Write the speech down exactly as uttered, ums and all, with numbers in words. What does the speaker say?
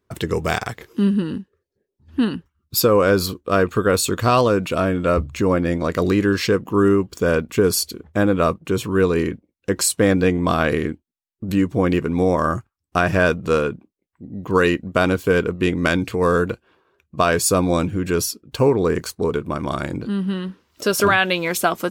have to go back. Mm-hmm. Hmm. So as I progressed through college, I ended up joining like a leadership group that just ended up just really expanding my viewpoint even more. I had the great benefit of being mentored by someone who just totally exploded my mind. Mm-hmm. So surrounding yourself with